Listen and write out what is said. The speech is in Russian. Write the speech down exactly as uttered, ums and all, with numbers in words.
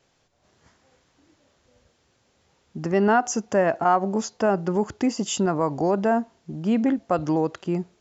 двенадцатое августа двухтысячного года гибель подлодки